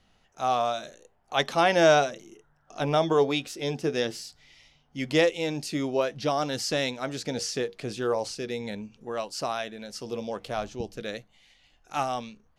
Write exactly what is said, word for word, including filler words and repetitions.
uh, I kind of, a number of weeks into this, you get into what John is saying. I'm just going to sit because you're all sitting and we're outside and it's a little more casual today. Um,